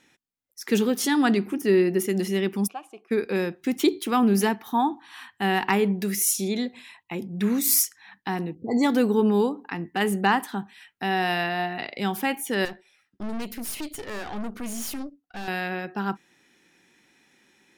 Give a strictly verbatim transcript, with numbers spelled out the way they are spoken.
Ce que je retiens, moi, du coup, de, de, ces, de ces réponses-là, c'est que euh, petite, tu vois, on nous apprend euh, à être docile, à être douce, à ne pas dire de gros mots, à ne pas se battre. Euh, et en fait, euh, on nous met tout de suite euh, en opposition euh, par rapport